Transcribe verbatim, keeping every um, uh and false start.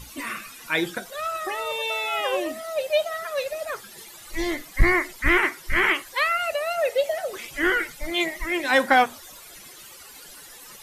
Aí os caras... Não, não, não. Aí o cara...